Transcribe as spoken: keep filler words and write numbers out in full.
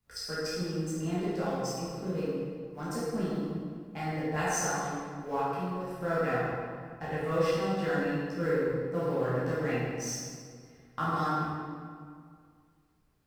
for teens and adults, including Once a Queen and the best-selling Walking with Frodo, a devotional journey through The Lord of the Rings. Among